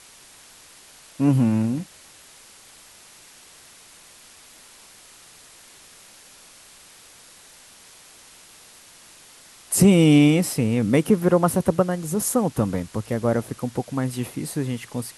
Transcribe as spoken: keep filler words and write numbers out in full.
Uhum. Sim, sim. Meio que virou uma certa banalização também, porque agora fica um pouco mais difícil a gente conseguir